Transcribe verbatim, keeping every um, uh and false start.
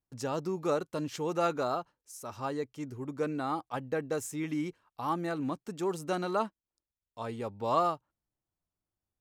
ಜಾದೂಗಾರ್ ತನ್ ಷೋದಾಗ ಸಹಾಯಕ್ಕಿದ್ ಹುಡ್ಗನ್ನ ಅಡ್ಡಡ್ಡಾ ಸೀಳಿ ಆಮ್ಯಾಲ್ ಮತ್ ಜೋಡಸ್ದಾನಲಾ ಅಯಬ್ಬಾ.